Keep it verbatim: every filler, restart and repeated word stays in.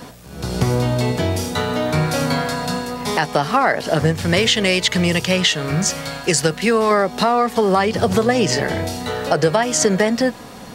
At the heart of information age communications is the pure, powerful light of the laser, a device invented